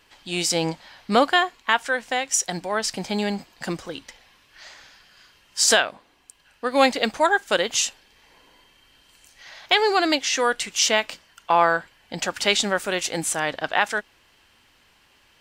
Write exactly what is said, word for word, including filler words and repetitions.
using Mocha, After Effects, and Boris Continuum Complete. So, we're going to import our footage, and we want to make sure to check our interpretation of our footage inside of After